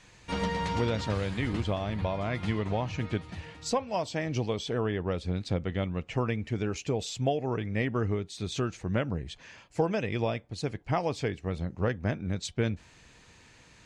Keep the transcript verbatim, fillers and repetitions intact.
With S R N News, I'm Bob Agnew in Washington. Some Los Angeles area residents have begun returning to their still smoldering neighborhoods to search for memories. For many, like Pacific Palisades resident Greg Benton, it's been